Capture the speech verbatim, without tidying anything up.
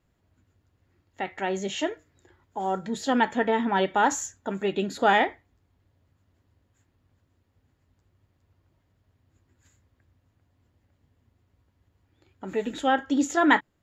Factorisation. और दूसरा method है हमारे पास कंप्लीटिंग स्क्वायर। कंप्लीटिंग स्क्वायर तीसरा मेथड